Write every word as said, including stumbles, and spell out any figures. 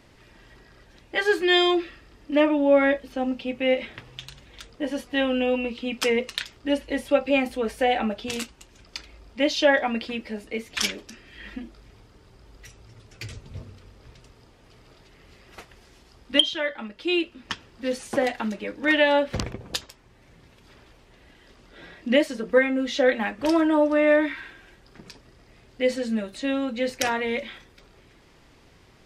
This is new. Never wore it, so I'm gonna keep it. This is still new. I'm gonna keep it. This is sweatpants to a set. I'm gonna keep. This shirt I'm gonna keep because it's cute. This shirt I'm gonna keep. This set I'm gonna get rid of. This is a brand new shirt, not going nowhere. This is new too. Just got it.